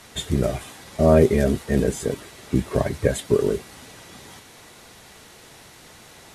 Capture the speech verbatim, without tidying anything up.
"Just enough, I am innocent," he cried desperately.